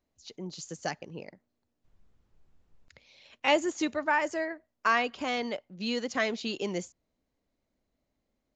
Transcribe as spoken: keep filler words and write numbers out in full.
in just a second here. As a supervisor, I can view the timesheet in this